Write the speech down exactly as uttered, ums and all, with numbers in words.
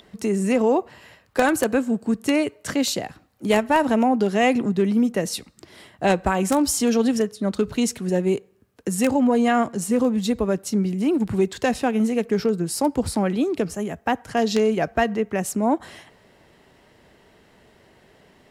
coûter zéro, comme ça peut vous coûter très cher. Il n'y a pas vraiment de règles ou de limitations. Euh, par exemple, si aujourd'hui vous êtes une entreprise que vous avez zéro moyen, zéro budget pour votre team building, vous pouvez tout à fait organiser quelque chose de cent pour cent en ligne, comme ça il n'y a pas de trajet, il n'y a pas de déplacement.